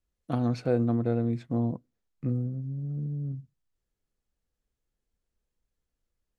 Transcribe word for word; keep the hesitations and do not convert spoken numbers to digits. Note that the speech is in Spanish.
Ah, no sé el nombre ahora mismo. Mm,